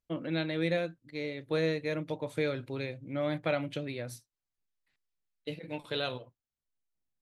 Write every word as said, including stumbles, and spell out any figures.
en la nevera que puede quedar un poco feo el puré, no es para muchos días. Tienes que congelarlo.